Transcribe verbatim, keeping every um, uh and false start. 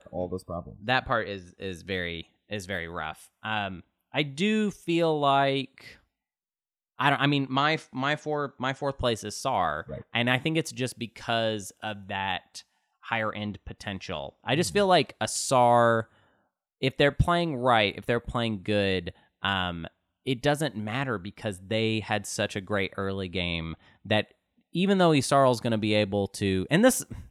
all those problems. That part is is very is very rough. Um, I do feel like I don't. I mean, my my four my fourth place is S A R, right. And I think it's just because of that higher end potential. I just mm-hmm. feel like a S A R, if they're playing right, if they're playing good, um, it doesn't matter because they had such a great early game that even though Yssaril is going to be able to, and this